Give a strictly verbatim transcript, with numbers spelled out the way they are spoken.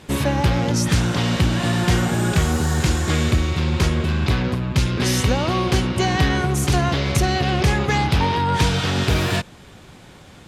Fast. Slow it down, stop, turn around.